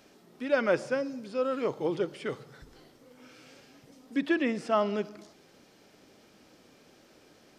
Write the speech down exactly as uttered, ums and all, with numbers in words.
Bilemezsen bir zararı yok, olacak bir şey yok. Bütün insanlık